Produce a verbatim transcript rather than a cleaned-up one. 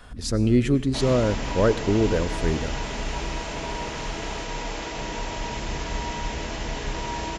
This unusual desire quite awed Elfrida.